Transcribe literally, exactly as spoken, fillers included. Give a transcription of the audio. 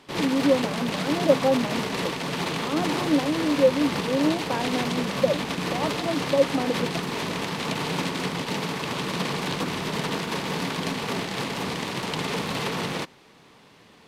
ವಿಡಿಯೋನ ನಾನು ರೆಕಾರ್ಡ್ ಮಾಡಿದ್ದೆ. ಆದರೂ ನನ್ನ ವಿಡಿಯೋಗೆ ಏನೇ ಕಾರಣ ಇದ್ದೆ ಕಾಪಿರೈಟ್ ಸ್ಟ್ರೈಕ್ ಮಾಡಿಬಿಟ್ಟ.